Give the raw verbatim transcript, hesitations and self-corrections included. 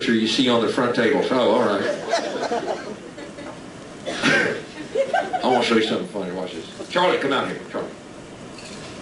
you see on the front table. Oh, all right. I want to show you something funny. Watch this. Charlie, come out here. Charlie.